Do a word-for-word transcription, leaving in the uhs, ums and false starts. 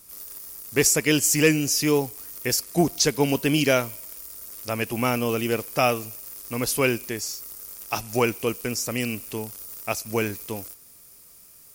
Ves aquel silencio, escucha cómo te mira. Dame tu mano de libertad, no me sueltes. Has vuelto al pensamiento, has vuelto.